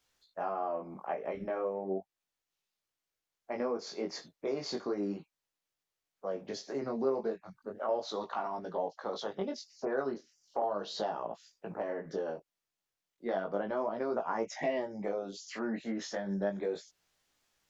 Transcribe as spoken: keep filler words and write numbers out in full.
Um, I, I know I know it's it's basically like just in a little bit, but also kind of on the Gulf Coast. So I think it's fairly far south compared to yeah. But I know I know the I ten goes through Houston, then goes.